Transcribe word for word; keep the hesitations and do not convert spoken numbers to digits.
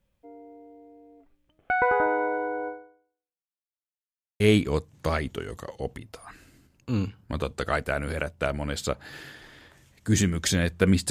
Ei ole taito, joka opitaan. Mm. No totta kai tämä nyt herättää monessa kysymyksen, että mistä